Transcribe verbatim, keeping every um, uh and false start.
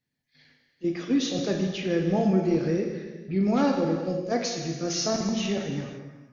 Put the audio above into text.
Les crues sont habituellement modérées, du moins dans le contexte du bassin nigérien.